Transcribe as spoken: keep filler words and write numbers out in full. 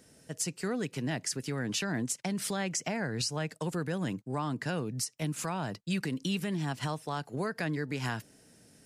that securely connects with your insurance and flags errors like overbilling, wrong codes, and fraud. You can even have HealthLock work on your behalf